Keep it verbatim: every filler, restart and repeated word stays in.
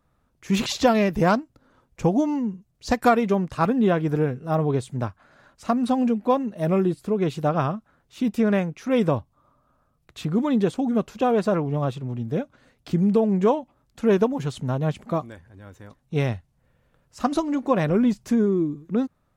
주식시장에 대한 조금 색깔이 좀 다른 이야기들을 나눠보겠습니다. 삼성증권 애널리스트로 계시다가 시티은행 트레이더, 지금은 이제 소규모 투자회사를 운영하시는 분인데요. 김동조 트레이더 모셨습니다. 안녕하십니까? 네, 안녕하세요. 예. 삼성증권 애널리스트는